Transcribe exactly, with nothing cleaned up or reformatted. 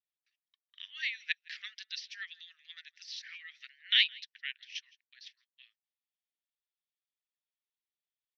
"Are you that come to disturb a lone woman at this hour of the night?" cried a short voice from above.